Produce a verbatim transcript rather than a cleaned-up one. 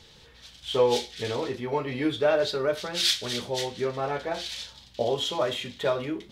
So, you know, if you want to use that as a reference when you hold your maraca, also I should tell you